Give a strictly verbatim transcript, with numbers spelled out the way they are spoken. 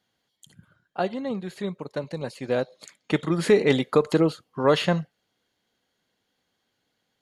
Hay una industria importante en la ciudad que produce helicópteros Russian.